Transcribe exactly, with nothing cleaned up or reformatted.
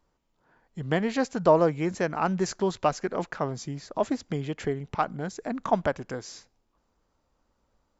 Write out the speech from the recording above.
IT manages the dollar against an undisclosed basket of currencies of its major trading partners and competitors